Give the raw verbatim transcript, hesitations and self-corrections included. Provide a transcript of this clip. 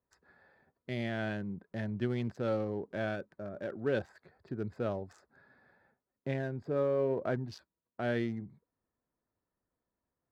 and and doing so at uh, at risk to themselves. And so I'm just I